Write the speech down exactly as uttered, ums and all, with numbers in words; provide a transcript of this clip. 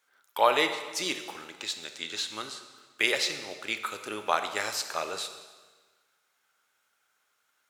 college ژیٖرۍ کھُلنہٕ کِس نتیٖجس منٛز پیٚیہِ اَسہِ نوکری خٲطرٕ واریاہس کالس